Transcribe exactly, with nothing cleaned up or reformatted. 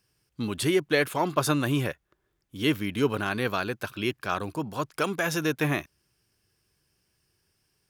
مجھے یہ plate form پسند نہیں ہے۔ یہ ویڈیو بنانے والے تخلیق کاروں کو بہت کم پیسے دیتے ہیں۔